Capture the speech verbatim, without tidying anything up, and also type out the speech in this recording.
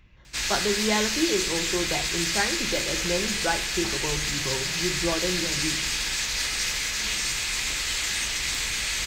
But the reality is also that in trying to get as many bright, capable people, you broaden your reach.